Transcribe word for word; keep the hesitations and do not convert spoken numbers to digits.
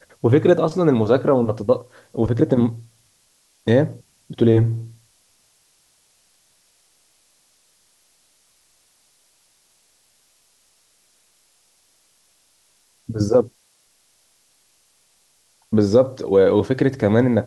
وفكره اصلا المذاكره وان تض... وفكره الم... ايه بتقول ايه؟ بالظبط. بالظبط و- وفكره كمان انك